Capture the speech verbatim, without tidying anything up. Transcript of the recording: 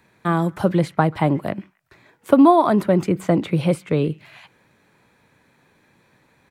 now published by Penguin. For more on twentieth century history,